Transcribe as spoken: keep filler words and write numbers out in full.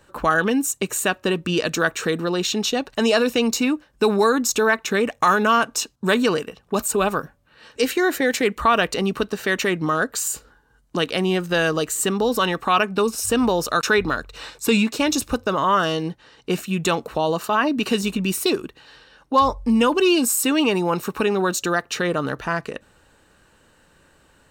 requirements except that it be a direct trade relationship. And the other thing too, the words direct trade are not regulated whatsoever. If you're a fair trade product and you put the fair trade marks, like any of the like symbols on your product, those symbols are trademarked. So you can't just put them on if you don't qualify because you could be sued. Well, nobody is suing anyone for putting the words direct trade on their packet.